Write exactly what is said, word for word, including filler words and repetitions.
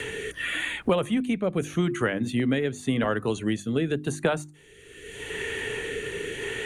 Well, if you keep up with food trends, you may have seen articles recently that discussed